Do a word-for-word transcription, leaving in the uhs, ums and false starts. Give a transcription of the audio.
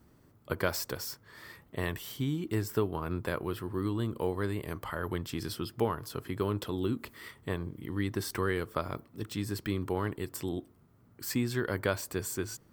Augustus. And he is the one that was ruling over the empire when Jesus was born. So if you go into Luke and you read the story of uh, Jesus being born, it's Caesar Augustus's